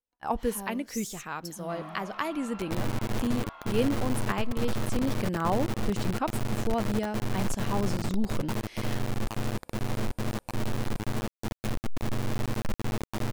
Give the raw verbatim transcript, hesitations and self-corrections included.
ob es eine Küche haben soll. Also all diese Dinge, die gehen uns eigentlich ziemlich genau durch den Kopf, bevor wir ein Zuhause suchen.